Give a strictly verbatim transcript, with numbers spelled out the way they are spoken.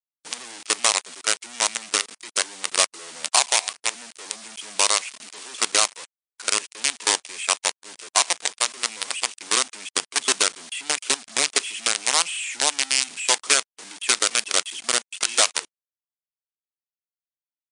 non fermava tanto che últimamente in Italia non è apa attualmente London sono barras entonces ya que responden proprio shapa punto apa portando le nuove figurante in questo punto da vicino che molto ci smengono uomini so creato dice da me la ci smengono